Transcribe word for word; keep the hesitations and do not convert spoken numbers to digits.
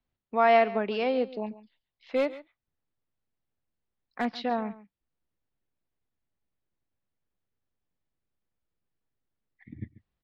वाह यार, बढ़िया है ये तो। फिर? अच्छा।